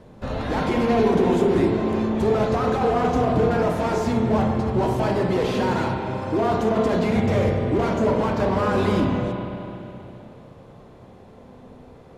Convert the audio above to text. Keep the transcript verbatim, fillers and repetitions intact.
Lakini leo ndio mzuri. Tunataka watu wapewe nafasi wafanye biashara. Watu watajirike, watu wapate mali.